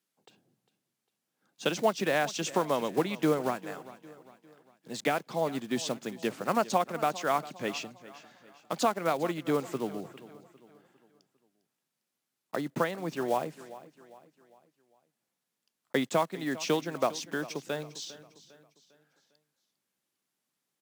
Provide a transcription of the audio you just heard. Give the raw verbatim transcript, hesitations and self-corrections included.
So I just want you to ask just for a moment, what are you doing right now? And is God calling you to do something different? I'm not talking about your occupation. I'm talking about what are you doing for the Lord? Are you praying with your wife? Are you talking to your children about spiritual things?